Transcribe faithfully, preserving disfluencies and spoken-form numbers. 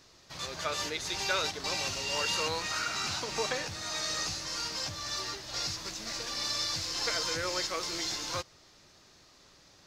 Well, it cost me six dollars to get my mama a large song. What? What'd you say? I said it only cost me.